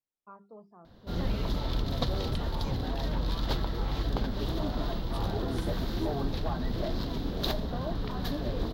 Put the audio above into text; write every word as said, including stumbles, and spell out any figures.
花多少天？